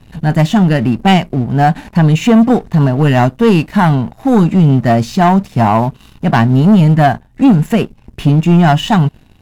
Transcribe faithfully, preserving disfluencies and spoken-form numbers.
那在上个礼拜五呢，他们宣布他们为了要对抗货运的萧条，要把明年的运费平均要上